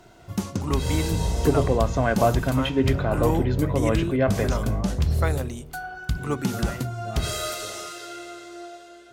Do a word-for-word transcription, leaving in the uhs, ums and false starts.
Sua população é basicamente dedicada ao turismo ecológico e à pesca.